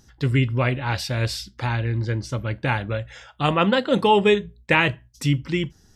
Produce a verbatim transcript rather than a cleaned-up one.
to read write access patterns and stuff like that. But um, I'm not going to go over it that deeply.